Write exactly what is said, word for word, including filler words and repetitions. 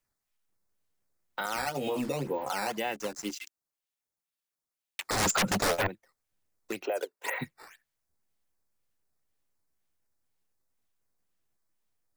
Ah, un mondongo. Ah, ya, ya, sí, sí. Conozco perfectamente. Sí, claro.